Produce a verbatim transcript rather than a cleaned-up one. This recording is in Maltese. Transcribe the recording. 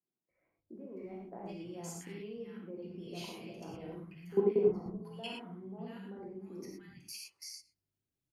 Din hija stqarrija li mhijiex qed jgħidilha u li hija magħmula b'mod malizzjuż.